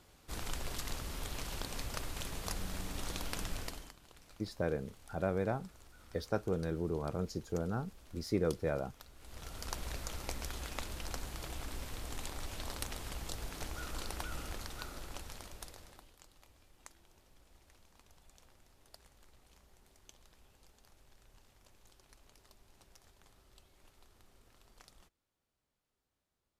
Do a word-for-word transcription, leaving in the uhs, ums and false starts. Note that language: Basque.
Listaren arabera, estatuen helburu garrantzitsuena bizirautea da.